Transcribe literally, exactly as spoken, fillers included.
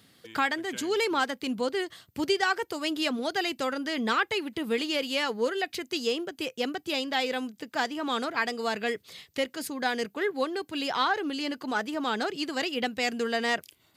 கடந்த ஜூலை மாதத்தின் போது புதிதாக துவங்கிய மோதலை தொடர்ந்து நாட்டை விட்டு வெளியேறிய ஒரு லட்சத்தி எண்பத்தி எண்பத்தி ஐந்தாயிரத்துக்கு அதிகமானோர் அடங்குவார்கள். தெற்கு சூடானிற்குள் ஒன்று புள்ளி ஆறு மில்லியனுக்கும் அதிகமானோர் இதுவரை இடம்பெயர்ந்துள்ளனர்.